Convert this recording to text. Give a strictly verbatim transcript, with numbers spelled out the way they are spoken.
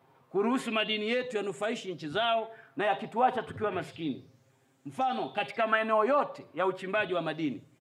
kuruhusu madini yetu yanufaishi nchi zao na yakituacha tukiwa maskini. Mfano, katika maeneo yote ya uchimbaji wa madini